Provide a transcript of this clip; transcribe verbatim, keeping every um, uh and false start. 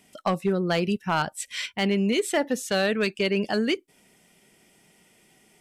of your lady parts. And in this episode, we're getting a little